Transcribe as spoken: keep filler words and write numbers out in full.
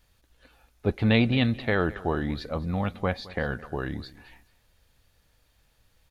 The Canadian territories of Northwest Territories